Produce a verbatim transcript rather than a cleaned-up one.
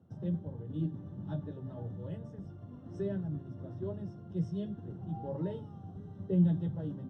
estén por venir ante los navajoenses sean administraciones que siempre y por ley tengan que pavimentar